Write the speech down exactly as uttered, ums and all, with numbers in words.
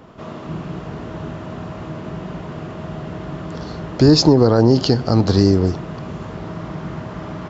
песни вероники андреевой